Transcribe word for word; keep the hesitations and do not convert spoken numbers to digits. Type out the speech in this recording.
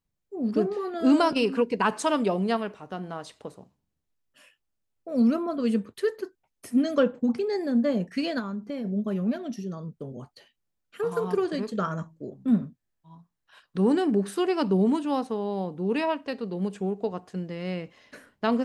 우리 그 음악이 엄마는, 그렇게 나처럼 영향을 받았나 싶어서. 어, 우리 엄마도 이제 뭐 트로트 듣는 걸 보긴 했는데, 그게 나한테 뭔가 영향을 주진 않았던 것 같아. 항상 아, 틀어져 있지도 그랬구나. 않았고, 응. 아, 너는 목소리가 너무 좋아서 노래할 때도 너무 좋을 것 같은데, 난